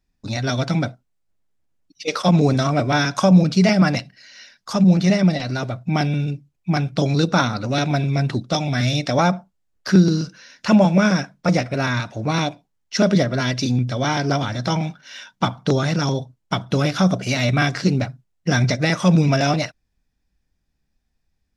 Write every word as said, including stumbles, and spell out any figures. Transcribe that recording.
อย่างเงี้ยเราก็ต้องแบบเช็คข้อมูลเนาะแบบว่าข้อมูลที่ได้มาเนี่ยข้อมูลที่ได้มาเนี่ยเราแบบมันมันตรงหรือเปล่าหรือว่ามันมันถูกต้องไหมแต่ว่าคือถ้ามองว่าประหยัดเวลาผมว่าช่วยประหยัดเวลาจริงแต่ว่าเราอาจจะต้องปรับตัวให้เราปรับตัวให้เข้ากับ เอ ไอ มากขึ้นแบบหลังจากได้ข้อมูลมาแล้วเนี่ย